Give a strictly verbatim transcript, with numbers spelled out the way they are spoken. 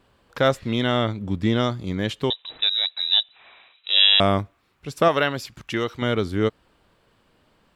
Каст мина година и нещо. А, през това време си почивахме, развивахме